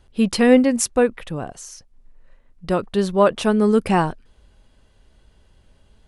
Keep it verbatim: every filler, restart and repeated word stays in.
He turned and spoke to us. "Doctors, watch on the lookout."